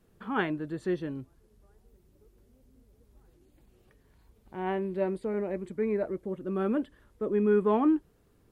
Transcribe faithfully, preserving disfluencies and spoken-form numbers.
behind the decision. And I'm um, sorry I'm not able to bring you that report at the moment, but we move on.